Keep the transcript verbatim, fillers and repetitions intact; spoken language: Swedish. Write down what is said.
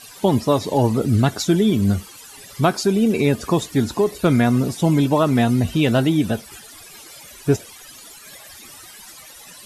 sponsras av Maxolin. Maxolin är ett kosttillskott för män som vill vara män hela livet.